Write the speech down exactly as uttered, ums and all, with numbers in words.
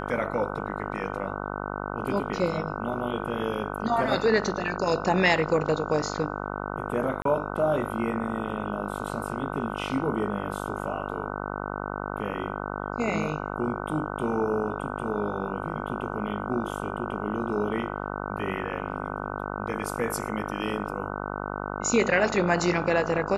terracotta più che pietra. Ho detto Ok. pietra? No, no, è te- No, no, tu hai terracotta. detto terracotta, a me ha ricordato questo. È terracotta e viene, la- sostanzialmente il cibo viene stufato, ok? Con, Ok. con tutto, tutto, viene tutto con il gusto e tutto con gli odori de- delle spezie che metti dentro. Sì, e tra l'altro immagino che la terracotta